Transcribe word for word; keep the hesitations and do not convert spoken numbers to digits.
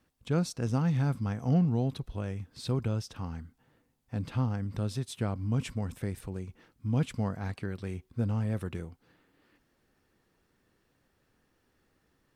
Just as I have my own role to play, so does time. And time does its job much more faithfully, much more accurately than I ever do.